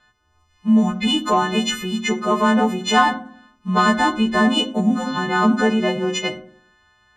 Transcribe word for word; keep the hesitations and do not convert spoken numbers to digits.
મોટી college fee ચૂકવવાનો વિચાર માતા પિતાની ઊંઘ હરામ કરી રહ્યો છે.